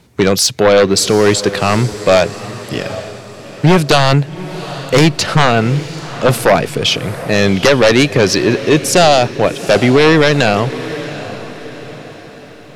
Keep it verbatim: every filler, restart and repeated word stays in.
We don't spoil the stories to come, but yeah, we have done a ton of fly fishing. And get ready, because it, it's, uh, what, February right now.